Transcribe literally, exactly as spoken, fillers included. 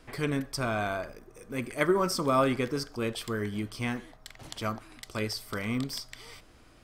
couldn't, uh, like, every once in a while you get this glitch where you can't jump place frames.